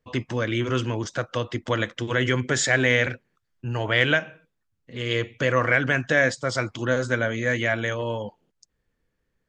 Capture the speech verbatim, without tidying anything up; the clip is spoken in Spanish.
tipo de libros, me gusta todo tipo de lectura. Yo empecé a leer novela, eh, pero realmente a estas alturas de la vida ya leo